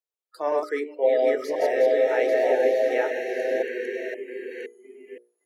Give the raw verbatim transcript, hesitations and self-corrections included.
concrete podiums and ice, yeah.